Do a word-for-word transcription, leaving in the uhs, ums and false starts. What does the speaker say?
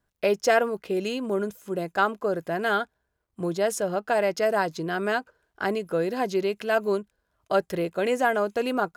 H. R. मुखेली म्हणून फुडें काम करतना म्हज्या सहकाऱ्याच्या राजिनाम्याक आनी गैरहाजिरेक लागून अथ्रेकणी जाणवतली म्हाका.